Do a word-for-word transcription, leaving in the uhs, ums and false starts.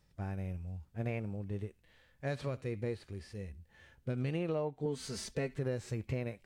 by an animal. An animal did it. That's what they basically said. But many locals suspected a satanic